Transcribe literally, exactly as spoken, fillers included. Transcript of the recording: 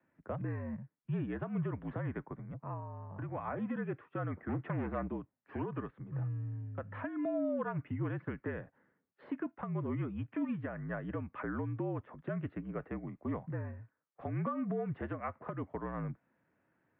네. 이게 예산 문제로 무산이 됐거든요. 아. 그리고 아이들에게 투자하는 교육청 예산도 줄어들었습니다. 음. 그러니까 탈모랑 비교를 했을 때 시급한 건 오히려 이쪽이지 않냐 이런 반론도 적지 않게 제기가 되고 있고요. 네. 건강보험 재정 악화를 거론하는